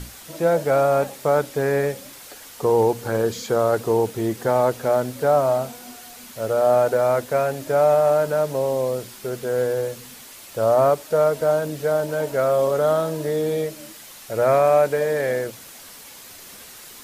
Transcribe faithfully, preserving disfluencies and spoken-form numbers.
Jagatpate Gopesha Gopika Kanta Radha Kanta Namostute Tapta Kanchana Gaurangi Radhe